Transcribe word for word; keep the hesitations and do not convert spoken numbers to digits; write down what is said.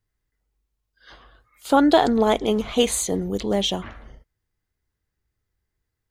Thunder and lightning hasten with leisure.